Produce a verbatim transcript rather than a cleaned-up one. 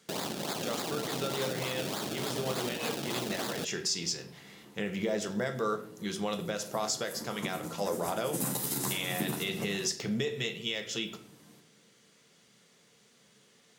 Josh Perkins, on the other hand, he was the one who ended up getting that redshirt season. And if you guys remember, he was one of the best prospects coming out of Colorado. And in his commitment, he actually